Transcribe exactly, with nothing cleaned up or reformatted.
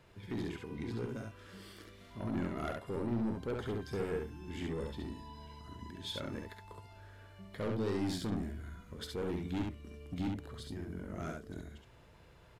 fyzičkog izgleda, on je onako, on imao pokrete životinje, on je sad nekako, kao da je izumljena, u stvari gib, gibkost njena nevratna.